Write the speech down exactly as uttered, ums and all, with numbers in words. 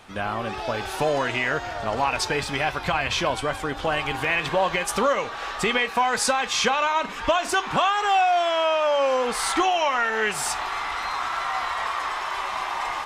Down and played forward here, and a lot of space to be had for Kaya Schultz. Referee playing advantage, ball gets through. Teammate far side, shot on by Zampano! Scores!